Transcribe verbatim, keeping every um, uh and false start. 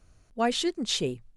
Why shouldn't she?